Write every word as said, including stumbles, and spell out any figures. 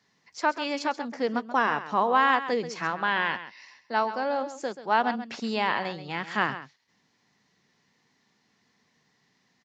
ชอบที่จะชอบกลางคืนมากกว่า เพราะว่าตื่นเช้ามา เราก็รู้สึกว่ามันเพลีย อะไรอย่างเงี้ยค่ะ